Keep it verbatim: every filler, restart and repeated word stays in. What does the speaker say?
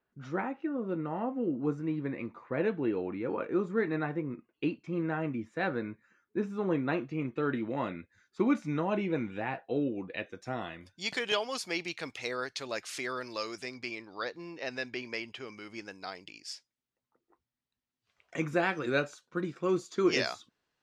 Dracula the novel wasn't even incredibly old yet. It was written in, I think, eighteen ninety-seven. This is only nineteen thirty-one. So it's not even that old at the time. You could almost maybe compare it to like Fear and Loathing being written and then being made into a movie in the nineties. Exactly. That's pretty close to it. Yeah. It's